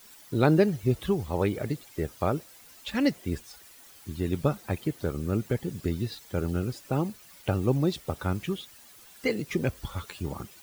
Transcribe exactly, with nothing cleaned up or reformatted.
لندن ہیتھرو ہوٲیی اڈٕچ دیکھ بھال چھنہٕ تِژھ ییٚلہ بہٕ اکہ ٹرمینل پٮ۪ٹھٕ بیٚیس ٹرمینلس تام ٹنلو مٔنٛزۍ پکان چھُس تیٚلہ چھُ مےٚ پھکھ یوان۔